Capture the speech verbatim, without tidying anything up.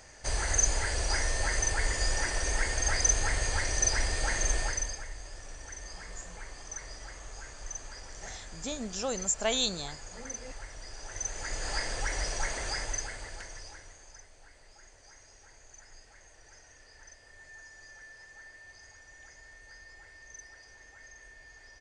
День Джой, настроение.